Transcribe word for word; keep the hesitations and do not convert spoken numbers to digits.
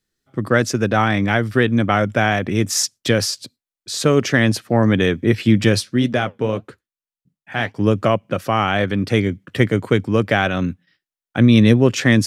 Regrets of the Dying. I've written about that. It's just so transformative. If you just read that book, heck, look up the five and take a take a quick look at them. I mean, it will trans